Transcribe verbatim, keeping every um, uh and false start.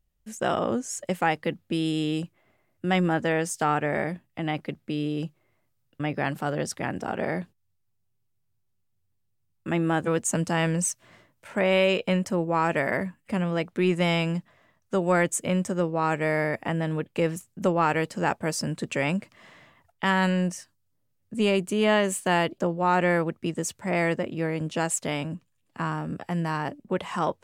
those. If I could be my mother's daughter and I could be my grandfather's granddaughter. My mother would sometimes pray into water, kind of like breathing the words into the water, and then would give the water to that person to drink. And the idea is that the water would be this prayer that you're ingesting, um, and that would help